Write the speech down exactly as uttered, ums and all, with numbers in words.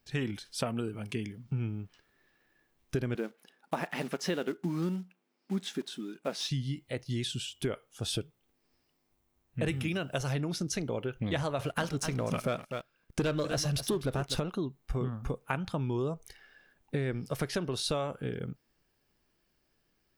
helt samlet evangelium. Mm. Det der med det. Og han, han fortæller det uden utvetydigt at sige, at Jesus dør for synd. Mm. Er det ikke grineren? Altså har I nogensinde tænkt over det? Mm. Jeg havde i hvert fald aldrig tænkt over det før. før. Det der med, altså hans død bliver bare tolket på, mm. på andre måder. Øhm, og for eksempel så... Øhm,